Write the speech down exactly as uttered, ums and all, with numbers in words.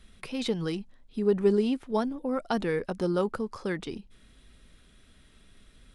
Occasionally, he would relieve one or other of the local clergy.